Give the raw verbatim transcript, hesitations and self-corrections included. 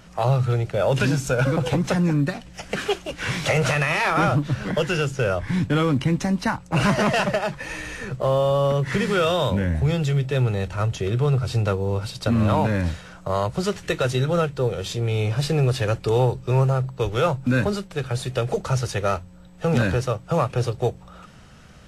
아, 그러니까요. 어떠셨어요? 이거 괜찮은데? 괜찮아요. 어떠셨어요? 여러분, 괜찮죠? 어, 그리고요. 네. 공연 준비 때문에 다음 주에 일본을 가신다고 하셨잖아요. 음, 네. 어, 콘서트 때까지 일본 활동 열심히 하시는 거 제가 또 응원할 거고요. 네. 콘서트 때 갈 수 있다면 꼭 가서 제가 형 옆에서, 네. 형 앞에서 꼭